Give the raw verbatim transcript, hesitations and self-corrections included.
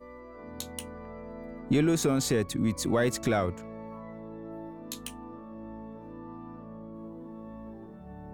Yellow sunset with white cloud.